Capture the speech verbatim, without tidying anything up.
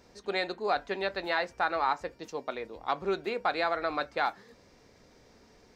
తీసుకునేందుకు అత్యున్నత న్యాయస్థానం ఆసక్తి చూపలేదు. అభివృద్ధి, పర్యావరణం మధ్య